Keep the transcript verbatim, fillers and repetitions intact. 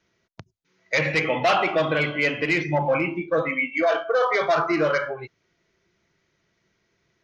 Este combate contra el clientelismo político dividió al propio Partido Republicano.